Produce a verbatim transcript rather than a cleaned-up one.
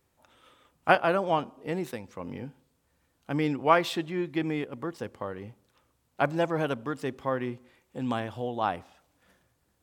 I, I don't want anything from you. I mean, why should you give me a birthday party? I've never had a birthday party in my whole life.